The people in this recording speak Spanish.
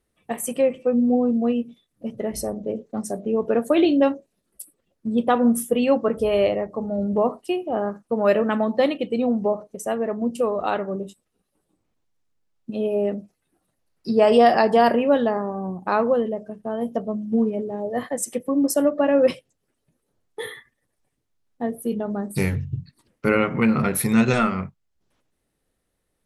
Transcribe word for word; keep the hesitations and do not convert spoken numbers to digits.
Así que fue muy, muy estresante, cansativo, pero fue lindo. Y estaba un frío porque era como un bosque, ah, como era una montaña que tenía un bosque, ¿sabes? Era muchos árboles. Eh, y ahí, a- allá arriba la agua de la cascada estaba muy helada, así que fuimos solo para ver, así nomás. Sí. Pero bueno, al final la,